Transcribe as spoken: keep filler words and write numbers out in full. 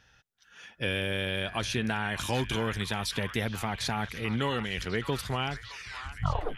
Uh, als je naar grotere organisaties kijkt, die hebben vaak zaken enorm ingewikkeld gemaakt.